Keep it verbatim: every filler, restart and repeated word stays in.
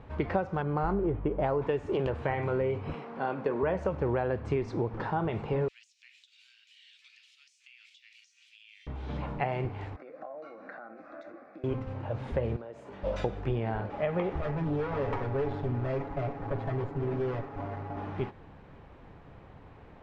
Because my mom is the eldest in the family, um, the rest of the relatives will come and pay respect to her on the first day of Chinese New Year. And they all will come to eat her famous popiah. Every, every year, the way she makes at for Chinese New Year,